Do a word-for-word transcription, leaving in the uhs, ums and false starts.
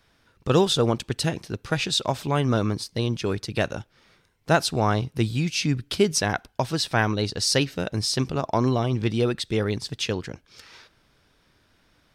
but also want to protect the precious offline moments they enjoy together. That's why the YouTube Kids app offers families a safer and simpler online video experience for children.